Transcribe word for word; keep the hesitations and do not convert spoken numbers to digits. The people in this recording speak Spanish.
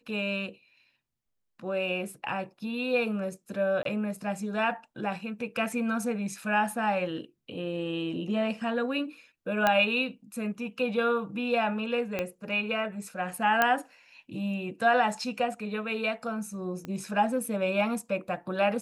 que pues aquí en nuestro, en nuestra ciudad la gente casi no se disfraza el, el día de Halloween, pero ahí sentí que yo vi a miles de estrellas disfrazadas y todas las chicas que yo veía con sus disfraces se veían espectaculares.